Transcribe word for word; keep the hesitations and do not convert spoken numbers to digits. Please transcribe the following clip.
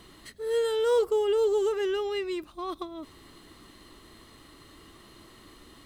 แล้วลูกกูลูกกูก็เป็นลูกไม่มีพ่อ